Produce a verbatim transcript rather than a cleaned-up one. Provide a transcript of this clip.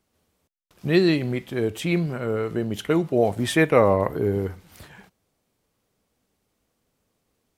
Nede i mit øh, team øh, ved mit skrivebord, vi sætter øh,